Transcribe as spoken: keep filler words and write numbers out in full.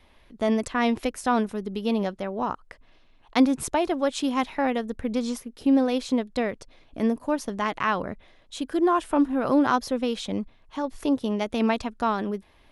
than the time fixed on for the beginning of their walk, and in spite of what she had heard of the prodigious accumulation of dirt in the course of that hour, she could not from her own observation help thinking that they might have gone with